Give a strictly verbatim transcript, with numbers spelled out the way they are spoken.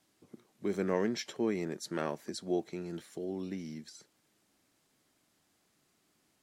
with an orange toy in its mouth is walking in fall leaves.